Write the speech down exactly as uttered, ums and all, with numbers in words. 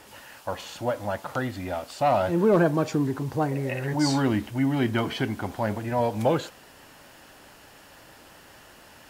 are sweating like crazy outside. And we don't have much room to complain either. We really, we really don't shouldn't complain. But you know, most